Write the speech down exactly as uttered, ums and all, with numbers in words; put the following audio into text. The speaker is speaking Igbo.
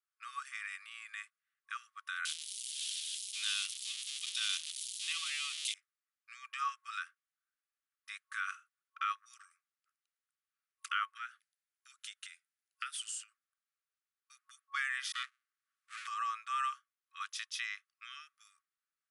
na ohere niile ewepụtara na mpụtara na-enwere oke n'ụdị ọbụla dịka agbụrụ, agba, okike, asụsụ, okpukperechi, ndọrọ ndọrọ ọchịchị ma ọ bụ